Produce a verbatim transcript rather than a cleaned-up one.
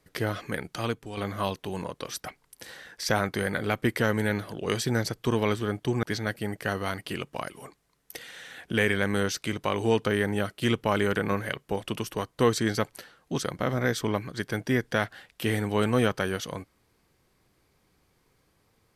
mentaalipuolen haltuunotosta. Sääntöjen läpikäyminen luo jo sinänsä turvallisuuden tunnetisenäkin käyvään kilpailuun. Leirillä myös kilpailuhuoltajien ja kilpailijoiden on helppo tutustua toisiinsa. Usean päivän reissulla sitten tietää, kehen voi nojata, jos on